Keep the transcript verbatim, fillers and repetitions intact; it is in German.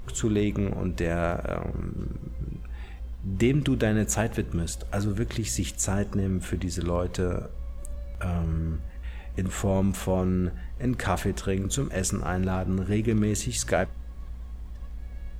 zu legen und der ähm, dem du deine Zeit widmest, also wirklich sich Zeit nehmen für diese Leute ähm, in Form von einen Kaffee trinken, zum Essen einladen, regelmäßig Skype